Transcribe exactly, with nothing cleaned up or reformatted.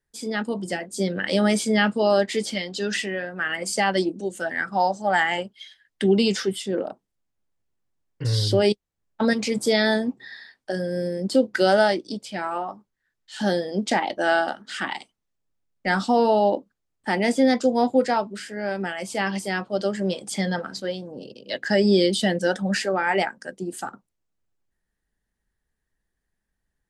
新加坡比较近嘛，因为新加坡之前就是马来西亚的一部分，然后后来独立出去了，嗯，所以他们之间，嗯，就隔了一条很窄的海。然后，反正现在中国护照不是马来西亚和新加坡都是免签的嘛，所以你也可以选择同时玩两个地方。